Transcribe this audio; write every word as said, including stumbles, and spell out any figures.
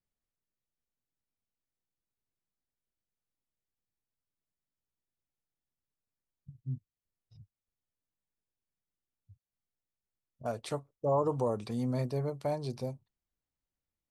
Ya çok doğru bu arada. IMDb bence de